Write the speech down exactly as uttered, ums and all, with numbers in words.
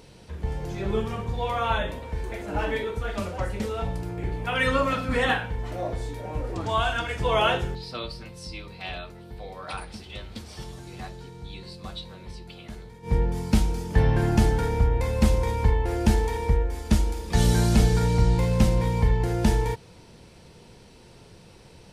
The aluminum chloride hexahydrate looks like on the particulate level. How many aluminum do we have? One. How many chlorides? So since you have four oxygens, you have to use as much of them as you can.